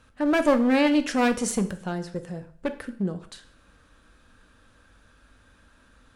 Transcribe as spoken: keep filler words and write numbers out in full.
Her mother really tried to sympathise with her, but could not.